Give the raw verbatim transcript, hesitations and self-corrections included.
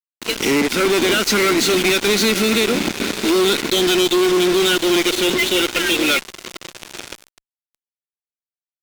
El aniversario lateral se realizó el día trece de febrero, donde no tuvimos ninguna comunicación sobre el particular.